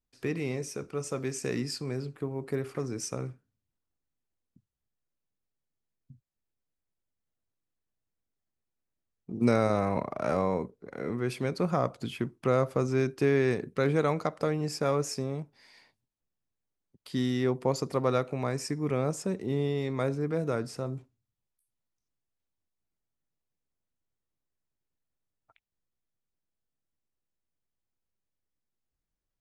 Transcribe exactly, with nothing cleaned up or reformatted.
experiência pra saber se é isso mesmo que eu vou querer fazer, sabe? Não, é o é um investimento rápido, tipo, pra fazer ter, para gerar um capital inicial assim que eu possa trabalhar com mais segurança e mais liberdade, sabe?